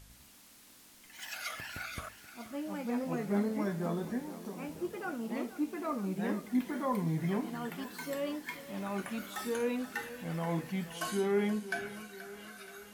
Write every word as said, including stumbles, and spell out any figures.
Opening my gelatin. And keep it on medium. And keep it on medium. And keep it on medium. And I'll keep stirring. And I'll keep stirring. And I'll keep stirring.